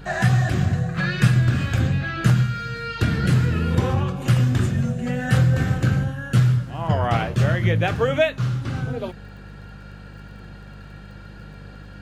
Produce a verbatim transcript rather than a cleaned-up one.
All right, very good. That prove it?